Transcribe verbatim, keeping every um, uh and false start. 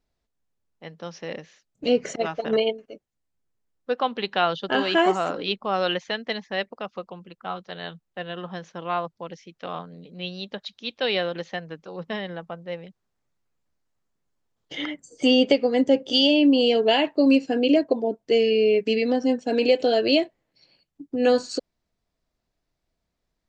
Entonces, ¿qué va a hacer? Exactamente. Fue complicado. Yo tuve Ajá, hijos, a- sí. hijos adolescentes en esa época, fue complicado tener, tenerlos encerrados, pobrecitos, ni- niñitos chiquitos y adolescentes tuve en la pandemia. Sí, te comento aquí en mi hogar con mi familia, como te vivimos en familia todavía, nos